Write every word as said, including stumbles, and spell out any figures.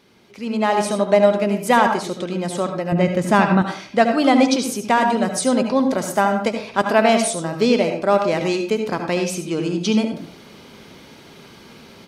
I criminali sono ben organizzati, sottolinea Suor Bernadette Sagma, da cui la necessità di un'azione contrastante attraverso una vera e propria rete tra paesi di origine,